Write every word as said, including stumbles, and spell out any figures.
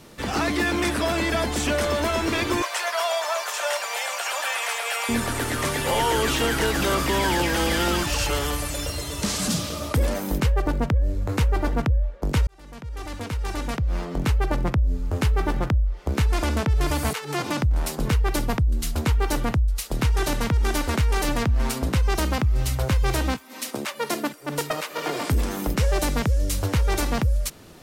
اگه میخوای رد شم بگو که راحت شم اینجوری عاشقت نباشم.